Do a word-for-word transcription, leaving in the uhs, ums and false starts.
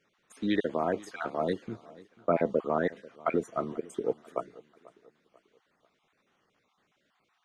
Ziel der Wahrheit zu erreichen, war er bereit, alles andere zu opfern.